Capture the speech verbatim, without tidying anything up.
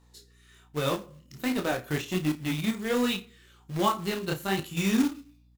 Well, think about it, Christian. Do, do you really want them to thank you